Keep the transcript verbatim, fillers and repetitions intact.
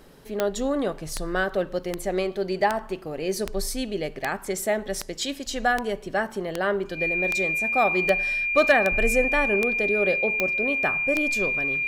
Fino a giugno, che sommato al potenziamento didattico reso possibile grazie sempre a specifici bandi attivati nell'ambito dell'emergenza Covid, potrà rappresentare un'ulteriore opportunità per i giovani.